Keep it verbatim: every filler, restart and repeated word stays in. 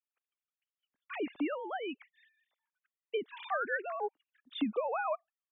I feel like it's harder, though, to go out